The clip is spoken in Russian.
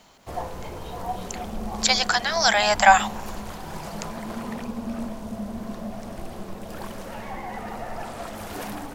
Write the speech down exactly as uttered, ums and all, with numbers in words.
Телеканал Ретро.